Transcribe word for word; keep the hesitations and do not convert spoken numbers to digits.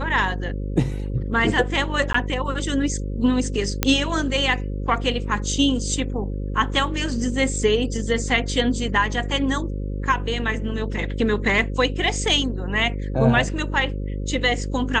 melhorada. Mas até, até hoje eu não, não esqueço. E eu andei a, com aquele patins, tipo, até os meus dezesseis, dezessete anos de idade, até não caber mais no meu pé, porque meu pé foi crescendo, né? Por mais que meu pai tivesse comprado